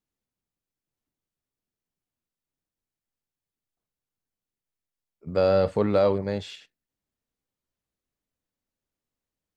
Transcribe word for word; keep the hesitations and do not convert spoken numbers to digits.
ده فل قوي، ماشي.